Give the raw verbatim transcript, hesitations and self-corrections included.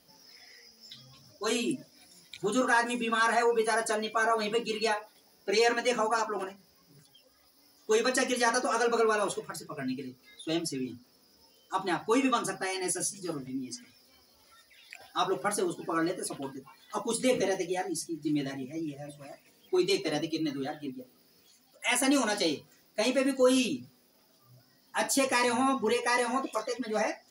कोई बुजुर्ग आदमी बीमार है, वो बेचारा चल नहीं पा रहा, वहीं पे गिर गया, प्रेयर में देखा होगा आप लोगों ने, कोई बच्चा गिर जाता तो अगल बगल वाला उसको फट से पकड़ने के लिए स्वयं सेवी है, अपने आप कोई भी बन सकता है, एनएसएस जरूरी नहीं है इसमें, आप लोग फट से उसको पकड़ लेते, सपोर्ट देते, और कुछ देखते रहते कि यार इसकी जिम्मेदारी है, ये है उसको है, कोई देखते रहते गिरने दो यार, गिर गया। तो ऐसा नहीं होना चाहिए। कहीं पे भी कोई अच्छे कार्य हों बुरे कार्य हों तो प्रत्येक में जो है